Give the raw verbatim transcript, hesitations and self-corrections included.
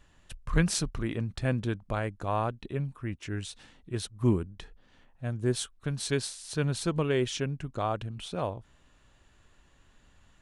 principally intended by God in creatures is good, and this consists in assimilation to God himself.